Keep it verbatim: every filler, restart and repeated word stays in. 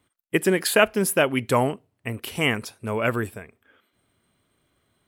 It's an acceptance that we don't and can't know everything.